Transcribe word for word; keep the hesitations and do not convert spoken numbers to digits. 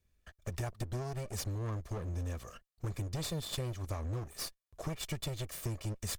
Adaptability is more important than ever. When conditions change without notice, quick strategic thinking is